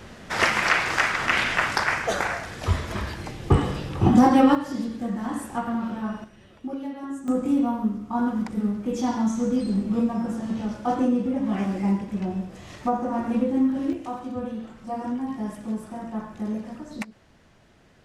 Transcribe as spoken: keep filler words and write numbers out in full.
धन्यवाद श्रीयुक्त दास आपणकर मूल्यवान स्मृति एवं अनुभूति किसी आम श्रुति वृंद सहित अति निबिड़ भाव बांटी वर्तमान निवेदन करी अति बड़ी जगन्नाथ दास पुरस्कार प्राप्त लेखक।